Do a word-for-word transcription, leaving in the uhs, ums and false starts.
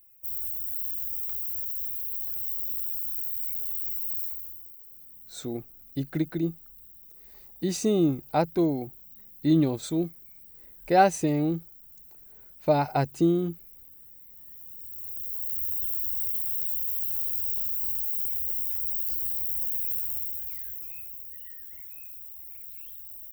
Su ikrikri isi ato inyoso keasen fa atin